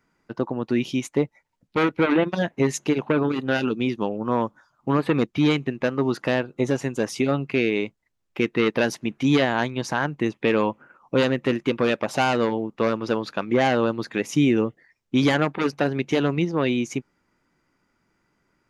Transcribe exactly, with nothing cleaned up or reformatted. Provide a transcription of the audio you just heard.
cierto, como tú dijiste, pero el problema es que el juego no era lo mismo, uno, uno se metía intentando buscar esa sensación que, que te transmitía años antes, pero obviamente el tiempo había pasado, todos hemos, hemos cambiado, hemos crecido, y ya no pues transmitía lo mismo y